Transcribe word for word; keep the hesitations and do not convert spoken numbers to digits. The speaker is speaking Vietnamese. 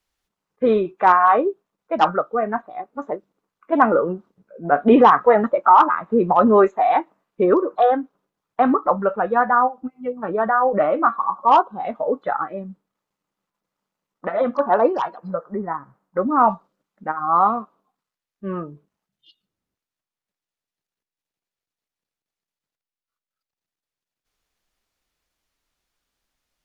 thì cái cái động lực của em nó sẽ nó sẽ cái năng lượng đi làm của em nó sẽ có lại, thì mọi người sẽ hiểu được em em mất động lực là do đâu, nguyên nhân là do đâu, để mà họ có thể hỗ trợ em, để em có thể lấy lại động lực đi làm, đúng không? Đó. Ừ.